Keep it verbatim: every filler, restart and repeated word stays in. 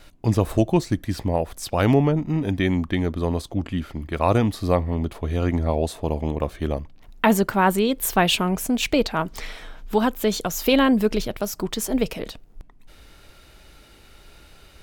Unser Fokus liegt diesmal auf zwei Momenten, in denen Dinge besonders gut liefen, gerade im Zusammenhang mit vorherigen Herausforderungen oder Fehlern. Also quasi zwei Chancen später. Wo hat sich aus Fehlern wirklich etwas Gutes entwickelt?